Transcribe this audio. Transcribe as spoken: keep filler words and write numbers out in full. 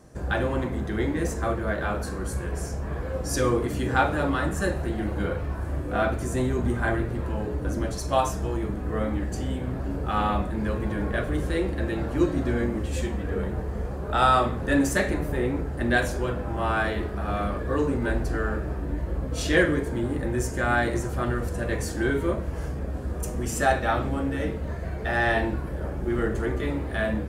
I don't want to be doing this, how do I outsource this? So if you have that mindset, then you're good. Uh, because then you'll be hiring people as much as possible, you'll be growing your team, um, and they'll be doing everything, and then you'll be doing what you should be doing. Um, then the second thing, and that's what my uh, early mentor shared with me, and this guy is the founder of TEDx Leuven. We sat down one day and we were drinking, and